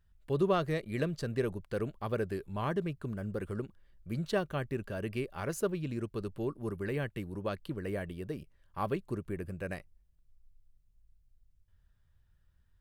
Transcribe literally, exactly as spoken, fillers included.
பொதுவாக இளம் சந்திரகுப்தரும் அவரது மாடு மேய்க்கும் நண்பர்களும் விஞ்சா காட்டிற்கு அருகே அரசவையில் இருப்பது போல் ஒரு விளையாட்டை உருவாக்கி விளையாடியதை அவை குறிப்பிடுகின்றன.